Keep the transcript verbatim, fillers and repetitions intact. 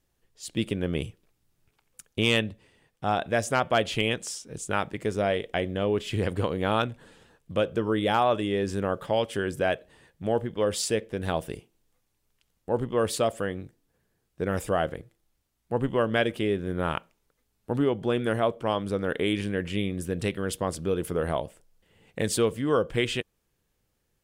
speaking to me. And uh, that's not by chance. It's not because I, I know what you have going on. But the reality is in our culture is that more people are sick than healthy. More people are suffering than are thriving. More people are medicated than not. More people blame their health problems on their age and their genes than taking responsibility for their health. And so if you are a patient